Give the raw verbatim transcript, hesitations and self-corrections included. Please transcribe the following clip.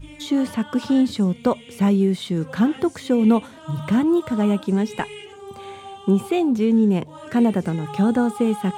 優秀作品賞と最優秀監督賞のに冠に輝きました。にせんじゅうにねんカナダとの共同制作